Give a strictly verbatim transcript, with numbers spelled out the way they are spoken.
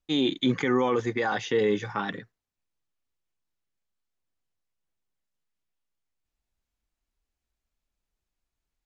In che ruolo ti piace giocare?